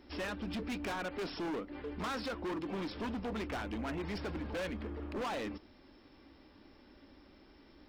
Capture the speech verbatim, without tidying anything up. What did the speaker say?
certo de picar a pessoa. Mas, de acordo com um estudo publicado em uma revista britânica, o Aedes